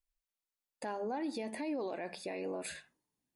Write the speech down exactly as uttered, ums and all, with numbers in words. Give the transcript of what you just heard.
Dallar yatay olarak yayılır.